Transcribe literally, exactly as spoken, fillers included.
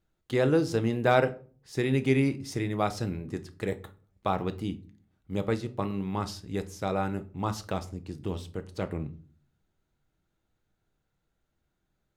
کیلہٕ زٔمیٖن دار سِرٛنٛگیری سِرٛی نِواسن دِژ کرٛٮ۪کھ پاروتی، مےٚ پَزِ پنُن مَس یَتھ سالانہٕ مَس کاسنہٕ کِس دۄہس پٮ۪ٹھ ژٹُن۔